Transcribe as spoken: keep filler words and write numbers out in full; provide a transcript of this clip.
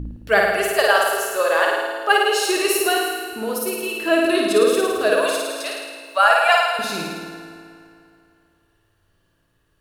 Practice classes दौरान पन्नस शुरिस मज موسیقی خٲطرٕ جوشو خروش وٕچھِتھ واریاہ خوشی۔